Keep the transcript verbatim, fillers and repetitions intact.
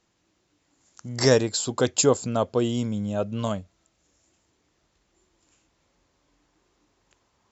гарик сукачев на по имени одной